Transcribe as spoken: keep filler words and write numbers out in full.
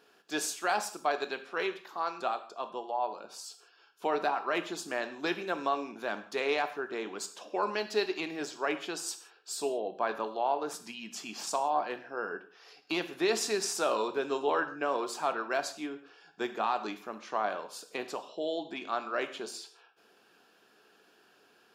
distressed by the depraved conduct of the lawless. For that righteous man living among them day after day was tormented in his righteous soul by the lawless deeds he saw and heard. If this is so, then the Lord knows how to rescue the godly from trials and to hold the unrighteous